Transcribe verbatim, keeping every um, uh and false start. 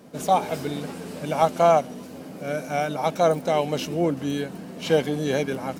صاحب العقار العقار نتاعو مشغول بشاغلي هذه العقار.